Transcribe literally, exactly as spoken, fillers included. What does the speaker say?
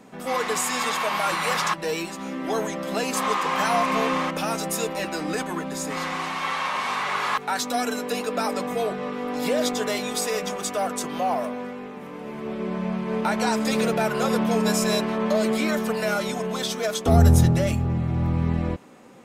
Poor decisions from my yesterdays were replaced with the powerful, positive, and deliberate decisions. I started to think about the quote, yesterday you said you would start tomorrow. I got thinking about another quote that said, a year from now you would wish you have started today.